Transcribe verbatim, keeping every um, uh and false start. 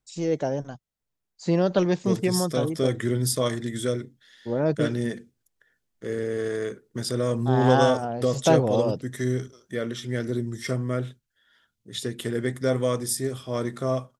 Sí, de cadena. Si no, tal vez un cien Balıkesir tarafta montaditos. Güreni sahili güzel. Bueno, ti- Yani e, mesela Muğla'da ah, eso está Datça, God. Palamutbükü yerleşim yerleri mükemmel. İşte Kelebekler Vadisi harika.